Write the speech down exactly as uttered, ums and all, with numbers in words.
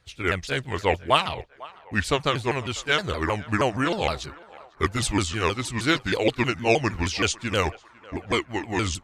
I'm saying to myself, wow, we sometimes don't understand that. We don't, we don't realize it. That this was, you know, this was it. The ultimate moment was just, you know, what, what was